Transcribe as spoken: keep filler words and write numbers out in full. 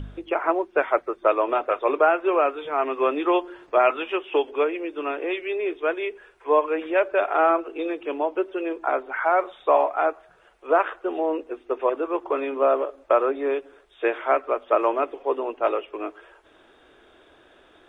این که همون صحت و سلامت هست. حالا بعضیا ورزش همگانی رو ورزش صبحگاهی میدونن، عیبی نیست، ولی واقعیت امر اینه که ما بتونیم از هر ساعت وقتمون استفاده بکنیم و برای صحت و سلامت خودمون تلاش بکنیم.